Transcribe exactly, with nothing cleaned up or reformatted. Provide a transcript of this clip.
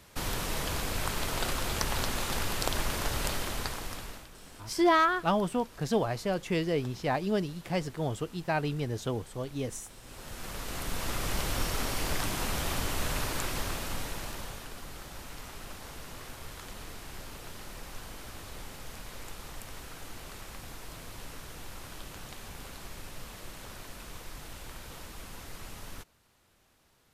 是啊，然后我说，可是我还是要确认一下，因为你一开始跟我说意大利面的时候，我说 yes。